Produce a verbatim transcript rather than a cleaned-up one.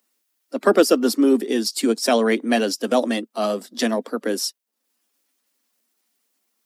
The purpose of this move is to accelerate Meta's development of general-purpose